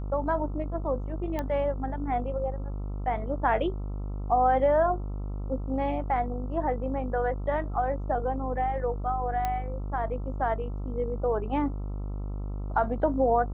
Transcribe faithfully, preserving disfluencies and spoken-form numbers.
तो मैं उसमें तो सोच रही हूँ कि नहीं होते मतलब मेहंदी वगैरह में पहन लूँ साड़ी, और उसमें पहनूंगी हल्दी में इंडो वेस्टर्न, और सगन हो रहा है, रोका हो रहा है, सारी की सारी चीजें भी तो हो रही हैं अभी तो बहुत